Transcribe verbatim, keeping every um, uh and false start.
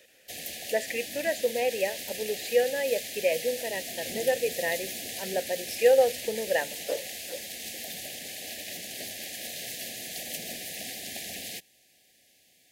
L'escriptura sumèria evoluciona i adquireix un caràcter més arbitrari amb l'aparició dels fonogrames.